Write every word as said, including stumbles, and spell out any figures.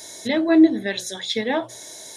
Lawan ad berzeɣ kra.